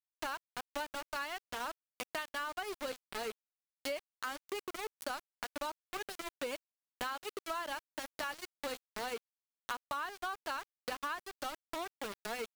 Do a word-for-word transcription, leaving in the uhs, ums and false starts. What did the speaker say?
अथवा नौकायन नाम एकटा नावहि होइत अछि जे आंशिक रूपसँ अथवा पूर्ण रूपेण नाविक द्वारा संचालित होइत अछि आ पाल नौका जहाजसँ छोट होइत अछि।